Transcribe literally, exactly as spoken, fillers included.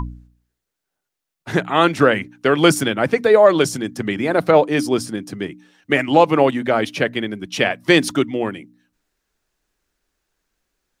Andre, they're listening. I think they are listening to me. The N F L is listening to me. Man, loving all you guys checking in in the chat. Vince, good morning.